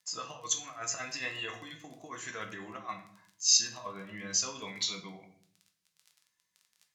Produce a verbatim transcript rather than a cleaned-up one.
之后，钟南山建议恢复过去的流浪乞讨人员收容制度。